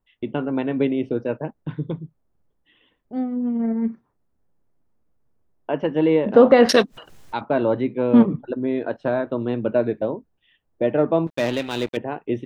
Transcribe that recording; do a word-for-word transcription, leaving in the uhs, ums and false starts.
इतना तो मैंने भी नहीं सोचा था। हम्म, अच्छा चलिए, तो अ, कैसे? आपका लॉजिक हम्म। मतलब में अच्छा है, तो मैं बता देता हूँ। पेट्रोल पंप पहले माले पे था, इस